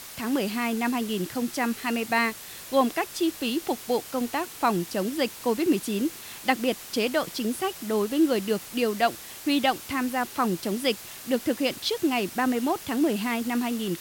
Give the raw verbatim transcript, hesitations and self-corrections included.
tháng mười hai năm hai nghìn không trăm hai mươi ba, gồm các chi phí phục vụ công tác phòng chống dịch Covid mười chín, đặc biệt chế độ chính sách đối với người được điều động, huy động tham gia phòng chống dịch được thực hiện trước ngày ba mươi mốt tháng mười hai năm hai nghìn